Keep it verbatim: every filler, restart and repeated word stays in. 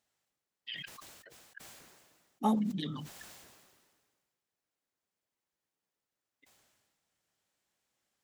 อ้อ